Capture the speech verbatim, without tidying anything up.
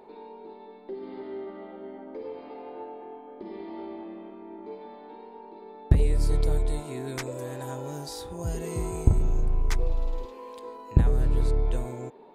I used to talk to you and I was sweating. Now I just don't.